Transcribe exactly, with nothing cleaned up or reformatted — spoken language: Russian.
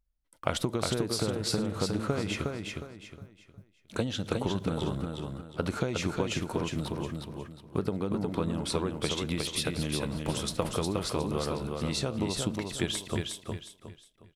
А что касается, а что касается самих отдыхающих, отдыхающих конечно, это курортная зона. зона. Отдыхающие уплачивают курортный сбор. В этом году мы планируем собрать почти двести пятьдесят миллионов. Просто ставка выросла в два раза. пятьдесят было в сутки, теперь сто.